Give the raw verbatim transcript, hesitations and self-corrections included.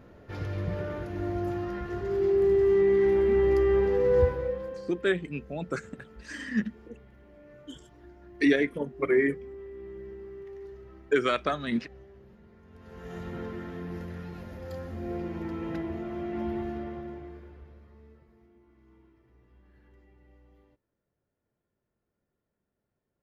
Super em conta. E aí comprei. Exatamente.